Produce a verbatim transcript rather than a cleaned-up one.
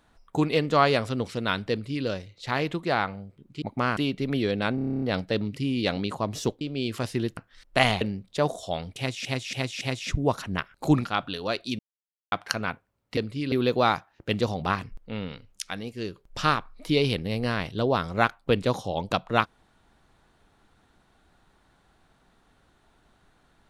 คุณ enjoy อย่างสนุกสนานเต็มที่เลยใช้ทุกอย่างที่มากๆที่ที่มีอยู่ในนั้นอย่างเต็มที่อย่างมีความสุขที่มี facility แต่เป็นเจ้าของแค่แค่แค่แค่ชั่วขณะคุณครับหรือว่าอินกับขนาดเต็มที่เรียกว่าเป็นเจ้าของบ้านอืมอันนี้คือภาพที่ให้เห็นง่ายๆระหว่างรักเป็นเจ้าของกับรัก